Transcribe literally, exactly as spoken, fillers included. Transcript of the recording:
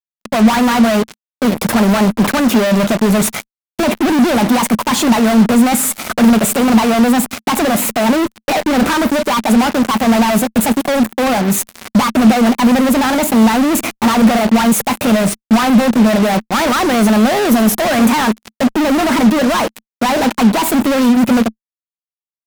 or wine library, you know, to twenty-one and twenty-two year old WCAG users. Like, what do you do? Like, do you ask a question about your own business, or do you make a statement about your own business? That's a little spammy. You know, the problem with WCAG as a marketing platform right now is it's like the old forums back in the day when everybody was anonymous in the nineties, and I would go to like Wine Spectator's Wine Bulletin board and be like, Wine Library is an amazing store in town, but you know, you never know how to do it right, right? Like, I guess in theory you can make a